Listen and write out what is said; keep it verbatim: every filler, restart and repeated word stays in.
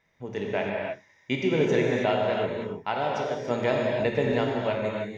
తెలిపారు. ఇటీవల జరిగిన దాడులను అరాచకత్వంగా నెతన్యాహు వర్ణించారు.